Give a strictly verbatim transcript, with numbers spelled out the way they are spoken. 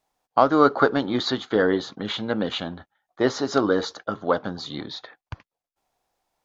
Although equipment usage varies mission to mission, this is a list of weapons used.